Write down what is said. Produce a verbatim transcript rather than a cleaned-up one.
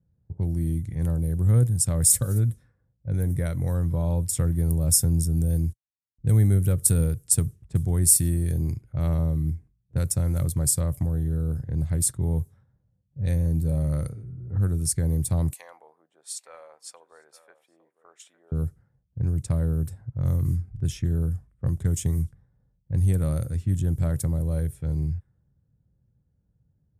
league in our neighborhood. That's how I started, and then got more involved, started getting lessons, and then then we moved up to to, to Boise, and um, that time that was my sophomore year in high school, and uh, heard of this guy named Tom Campbell who just uh, celebrated his fifty-first year and retired um, this year from coaching, and he had a, a huge impact on my life, and